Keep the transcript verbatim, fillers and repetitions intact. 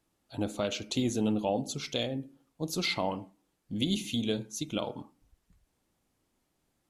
eine falsche These in den Raum zu stellen und zu schauen, wie viele sie glauben.